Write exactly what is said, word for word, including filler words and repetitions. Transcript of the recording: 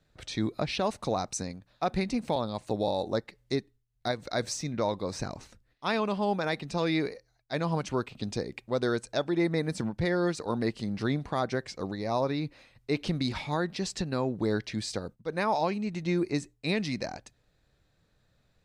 to a shelf collapsing, a painting falling off the wall. Like it, I've I've seen it all go south. I own a home, and I can tell you, I know how much work it can take. Whether it's everyday maintenance and repairs or making dream projects a reality, it can be hard just to know where to start. But now all you need to do is Angie that.